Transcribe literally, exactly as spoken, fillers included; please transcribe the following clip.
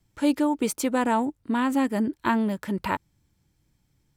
फैगौ बिस्तिबाराव मा जागोन आंनो खोन्था।